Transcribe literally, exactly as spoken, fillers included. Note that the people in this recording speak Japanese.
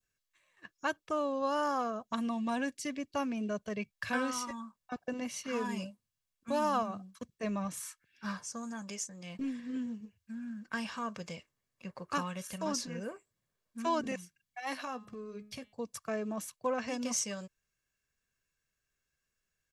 あとは、あの、マルチビタミンだったり、カルシウム、あマグネシあ、ウムはい。うんうはん。取ってます。あ、そうなんですね。うんうん。うん。アイハーブでよく買あ、われてまそうです。す？うん。そうです。アイハーブ結構使います。そこら辺のいいですよね。